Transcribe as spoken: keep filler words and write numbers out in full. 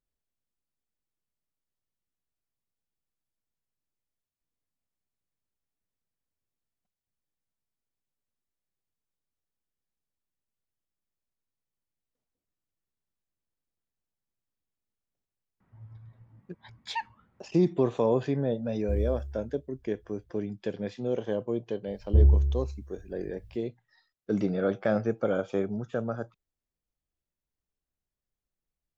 Sí, por favor, sí me, me ayudaría bastante porque pues por internet, siendo reserva por internet sale costoso y pues la idea es que el dinero alcance para hacer muchas más actividades.